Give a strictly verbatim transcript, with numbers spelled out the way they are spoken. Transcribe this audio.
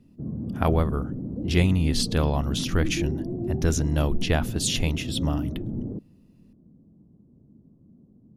However, Janie is still on restriction and doesn't know Jeff has changed his mind.